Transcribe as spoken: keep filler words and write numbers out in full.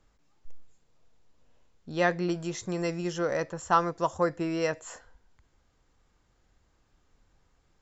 я глядишь ненавижу это самый плохой певец